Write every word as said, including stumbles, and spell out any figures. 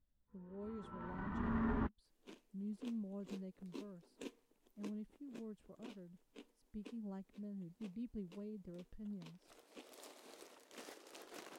The warriors were lounging in groups, musing more than they conversed, and when a few words were uttered, speaking like men who deeply weighed their opinions.